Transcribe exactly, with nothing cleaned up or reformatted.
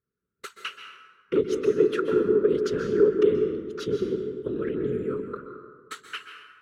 Ekitebe kikuru ekya Yorgen kiri omuri New York.